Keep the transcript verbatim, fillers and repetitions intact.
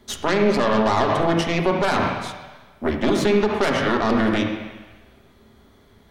Springs are allowed to achieve a balance, reducing the pressure under the